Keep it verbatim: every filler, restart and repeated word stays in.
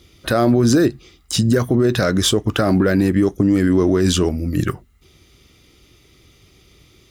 tambuze kijja kubeetaagisa okutambula n'ebyokunywa ebiweweeza omumiro.